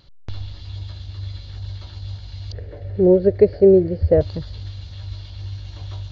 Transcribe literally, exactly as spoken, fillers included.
музыка семидесятых